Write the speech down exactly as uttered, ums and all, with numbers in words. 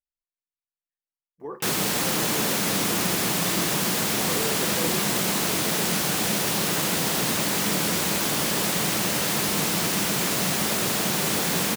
Working.